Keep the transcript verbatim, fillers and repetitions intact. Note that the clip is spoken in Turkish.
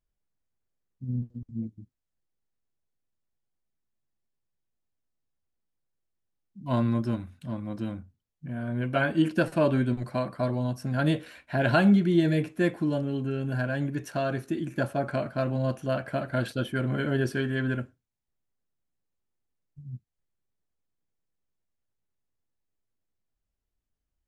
Hmm. Anladım, anladım. Yani ben ilk defa duydum ka- karbonatın. Hani herhangi bir yemekte kullanıldığını, herhangi bir tarifte ilk defa ka- karbonatla ka- karşılaşıyorum. Ö- Öyle söyleyebilirim.